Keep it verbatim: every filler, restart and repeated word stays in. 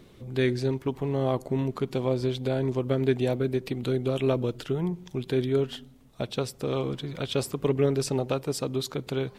De exemplu, până acum câteva zeci de ani vorbeam de diabet de tip doi doar la bătrâni. Ulterior, această, această problemă de sănătate s-a dus către